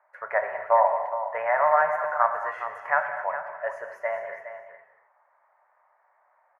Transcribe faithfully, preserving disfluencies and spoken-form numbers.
For getting involved, they analyze the composition's counterpoint as substandard.